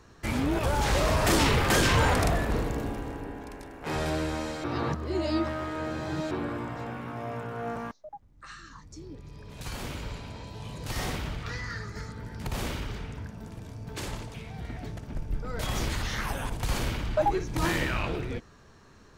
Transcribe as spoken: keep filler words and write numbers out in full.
Ah, dude. Alright. I just got it.